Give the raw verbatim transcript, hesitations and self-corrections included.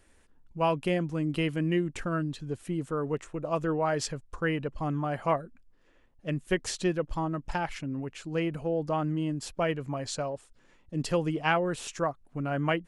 while gambling gave a new turn to the fever which would otherwise have preyed upon my heart, and fixed it upon a passion which laid hold on me in spite of myself, until the hour struck when I might